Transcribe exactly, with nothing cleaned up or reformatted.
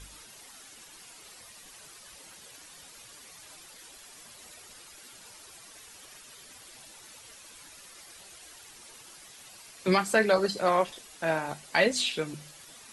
Du machst da, glaube ich, auch äh, Eisschwimmen.